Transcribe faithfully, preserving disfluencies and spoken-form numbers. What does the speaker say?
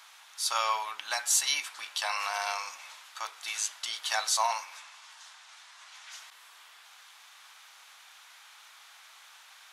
So let's see if we can um, put these decals on.